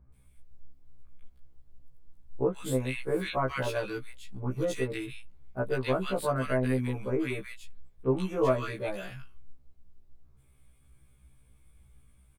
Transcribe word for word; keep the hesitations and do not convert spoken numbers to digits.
ਉਸਨੇ ਫਿਲਮ ਪਾਠਸ਼ਾਲਾ ਵਿੱਚ ਮੁਝੇ ਤੇਰੀ ਅਤੇ ਵੰਸ upon a time in Mumbai ਵਿੱਚ ਤੁਮ ਜੋ ਆਏਂਗੇ ਗਾਇਆ।